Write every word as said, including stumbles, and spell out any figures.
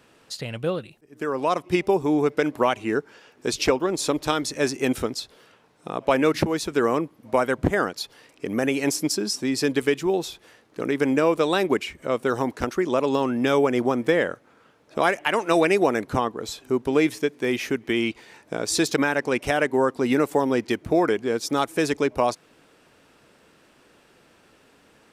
sustainability. There are a lot of people who have been brought here as children, sometimes as infants, uh, by no choice of their own, by their parents. In many instances, these individuals don't even know the language of their home country, let alone know anyone there. So I, I don't know anyone in Congress who believes that they should be uh, systematically, categorically, uniformly deported. It's not physically possible.